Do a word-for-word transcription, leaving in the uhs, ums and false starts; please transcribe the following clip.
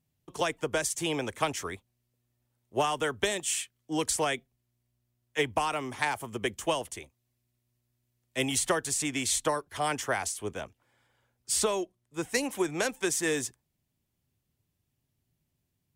look like the best team in the country, while their bench looks like a bottom half of the Big twelve team. And you start to see these stark contrasts with them. So the thing with Memphis is